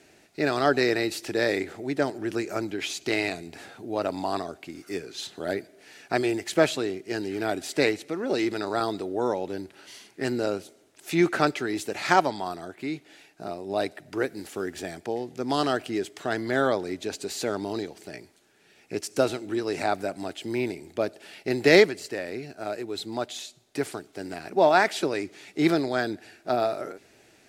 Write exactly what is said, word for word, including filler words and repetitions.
You know, in our day and age today, we don't really understand what a monarchy is, right? I mean, especially in the United States, but really even around the world. And in the few countries that have a monarchy, uh, like Britain, for example, the monarchy is primarily just a ceremonial thing. It doesn't really have that much meaning. But in David's day, uh, it was much different than that. Well, actually, even when uh,